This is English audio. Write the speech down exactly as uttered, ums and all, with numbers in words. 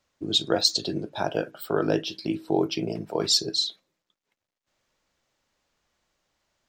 He was arrested in the paddock for allegedly forging invoices.